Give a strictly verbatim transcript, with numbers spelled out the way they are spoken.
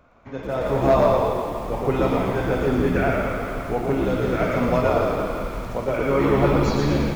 محدثاتها وكل محدثة بدعة وكل بدعة ضلالة. وبعد أيها المسلمين،